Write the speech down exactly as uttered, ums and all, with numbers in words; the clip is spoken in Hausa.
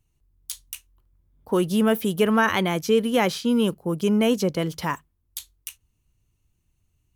Kogi mafi girma a Najeriya shi ne Kogin Niger Delta.